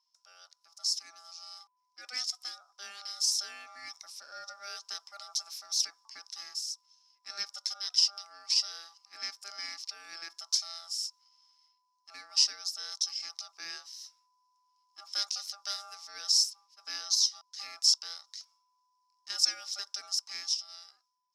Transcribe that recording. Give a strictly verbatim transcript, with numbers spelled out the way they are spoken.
But if the strategy agrees with it, there it is. So move the further right that put into the first step put this. And if the connection erasure, and if the lifter, and if the test, and erasure is there to hit the with. And thank you for being with us for those who paid back. As I reflect on this page,